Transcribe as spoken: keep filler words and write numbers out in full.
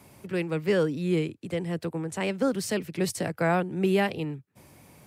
blev involveret i, i den her dokumentar. Jeg ved, du selv fik lyst til at gøre mere end